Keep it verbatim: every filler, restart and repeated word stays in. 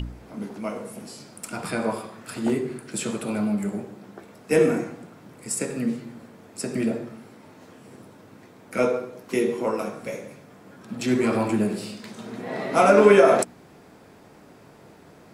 Après avoir prié, je suis retourné à mon bureau. Et cette nuit, cette nuit-là, Dieu lui a rendu la vie. Alléluia!